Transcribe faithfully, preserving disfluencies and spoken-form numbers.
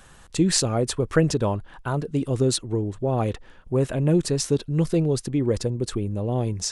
Two sides were printed on, and the others ruled wide, with a notice that nothing was to be written between the lines.